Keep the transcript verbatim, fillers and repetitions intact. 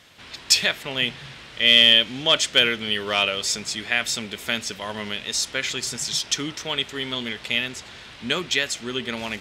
Definitely uh, much better than the Arado, since you have some defensive armament, especially since it's two twenty-three millimeter cannons. No jet's really going to want to